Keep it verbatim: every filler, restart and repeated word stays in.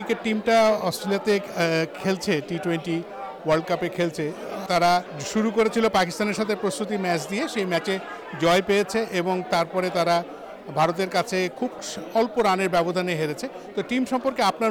Cricket টিমটা অস্ট্রেলিয়াতে খেলছে, টি টোয়েন্টি ওয়ার্ল্ড কাপে খেলছে। তারা শুরু করেছিল পাকিস্তানের সাথে প্রস্তুতি ম্যাচ দিয়ে, সেই ম্যাচে জয় পেয়েছে এবং তারপরে তারা ভারতের কাছে খুব অল্প রানের ব্যবধানে হেরেছে। তো টিম সম্পর্কে আপনার